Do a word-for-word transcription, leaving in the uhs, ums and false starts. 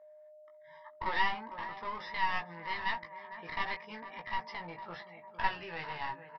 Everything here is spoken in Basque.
Orain, autobusean denak ikarrekin ekartzen dituzte, aldi berean.